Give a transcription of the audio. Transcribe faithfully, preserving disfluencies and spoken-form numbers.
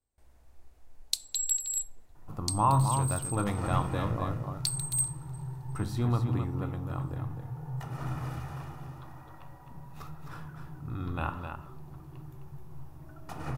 But the monster that's living down there, presumably living down there. Nah, nah.